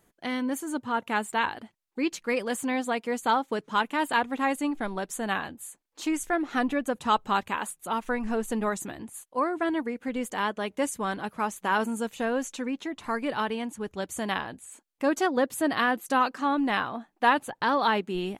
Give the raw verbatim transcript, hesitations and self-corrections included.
And this is a podcast ad. Reach great listeners like yourself with podcast advertising from Libsyn Ads. Choose from hundreds of top podcasts offering host endorsements, or run a reproduced ad like this one across thousands of shows to reach your target audience with Libsyn Ads. Go to libsyn ads dot com now. That's L I B